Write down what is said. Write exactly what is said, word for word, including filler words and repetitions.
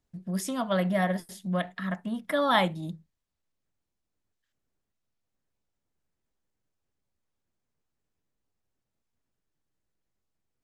Pusing apalagi harus buat artikel lagi.